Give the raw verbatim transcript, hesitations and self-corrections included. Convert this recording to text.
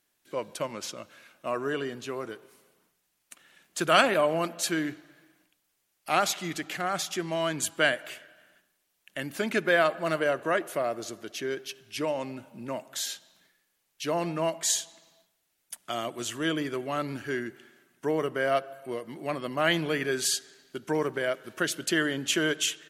Bob Thomas. I, I really enjoyed it. Today I want to ask you to cast your minds back and think about one of our great fathers of the church, John Knox. John Knox uh, was really the one who brought about, well, one of the main leaders that brought about the Presbyterian Church